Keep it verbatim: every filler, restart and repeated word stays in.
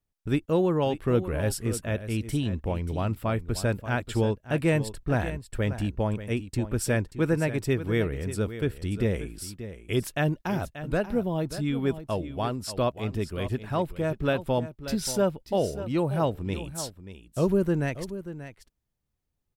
The overall progress is at eighteen point one five percent actual against plan twenty point eight two percent with a negative variance of fifty days. It's an app that provides you with a one-stop integrated healthcare platform to serve all your health needs. Over the next